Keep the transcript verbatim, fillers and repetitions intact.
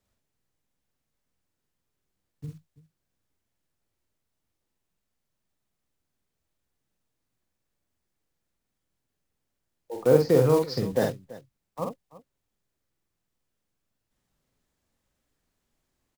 Porque sí es lo que se intenta. ¿No?